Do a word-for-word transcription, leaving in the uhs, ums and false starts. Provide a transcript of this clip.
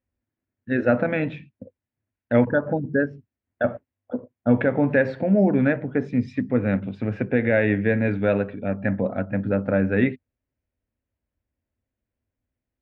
Exatamente. É o que acontece, é, é o que acontece com o muro, né? Porque assim, se, por exemplo, se você pegar aí Venezuela que há tempo, há tempos atrás aí,